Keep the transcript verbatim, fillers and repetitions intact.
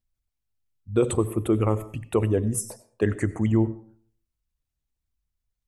D'autres photographes pictorialistes, tels que Puyo,